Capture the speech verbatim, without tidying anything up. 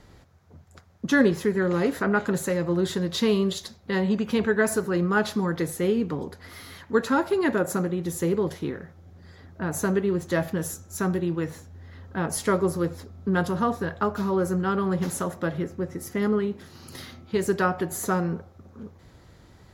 journey through their life. I'm not going to say evolution had changed, and he became progressively much more disabled. We're talking about somebody disabled here, uh, somebody with deafness, somebody with uh, struggles with mental health and alcoholism, not only himself, but his with his family. His adopted son